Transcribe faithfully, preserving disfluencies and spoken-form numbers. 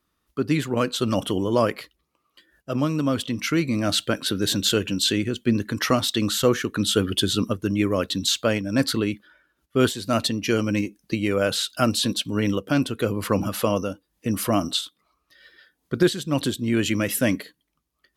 But these rights are not all alike. Among the most intriguing aspects of this insurgency has been the contrasting social conservatism of the new right in Spain and Italy versus that in Germany, the U S, and since Marine Le Pen took over from her father, in France. But this is not as new as you may think.